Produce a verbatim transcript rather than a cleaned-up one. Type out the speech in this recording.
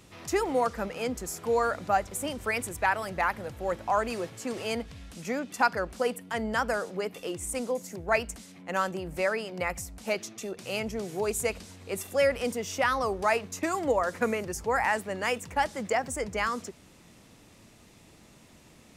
Two more come in to score, but Saint Francis battling back in the fourth. Artie with two in. Drew Tucker plates another with a single to right, and on the very next pitch to Andrew Wojcik, it's flared into shallow right. Two more come in to score as the Knights cut the deficit down to